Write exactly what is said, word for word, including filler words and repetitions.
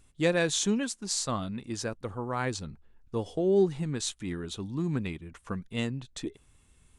Yet as soon as the sun is at the horizon, the whole hemisphere is illuminated from end to end.